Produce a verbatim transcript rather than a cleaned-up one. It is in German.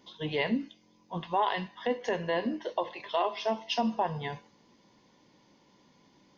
Brienne und war ein Prätendent auf die Grafschaft Champagne.